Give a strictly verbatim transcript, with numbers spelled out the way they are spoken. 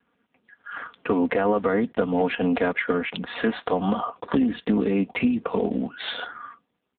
To calibrate the motion capture system, please do a T-pose.